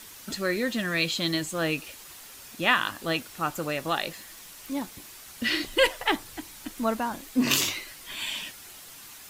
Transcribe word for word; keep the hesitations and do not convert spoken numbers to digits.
to where your generation is like, yeah, like pot's a way of life. Yeah. What about it?